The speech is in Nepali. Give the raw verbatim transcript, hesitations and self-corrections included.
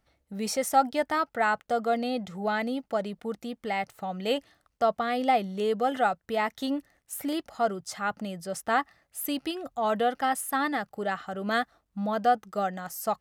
विशेषज्ञता प्राप्त गर्ने ढुवानी परिपूर्ति प्लेटफर्मले तपाईँलाई लेबल र प्याकिङ स्लिपहरू छाप्ने जस्ता सिपिङ अर्डरका साना कुराहरूमा मद्दत गर्न सक्छ।